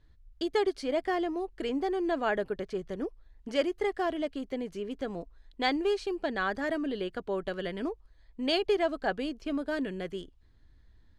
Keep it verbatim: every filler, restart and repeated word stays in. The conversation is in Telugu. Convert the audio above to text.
ఇతడు చిరకాలము క్రిందనున్న వాడగుటచేతను జరిత్రకారుల కీతని జీవితము నన్వేషింప నాధారములు లేకపోవుటవలనను నేటిరవు కభేద్యముగా నున్నది.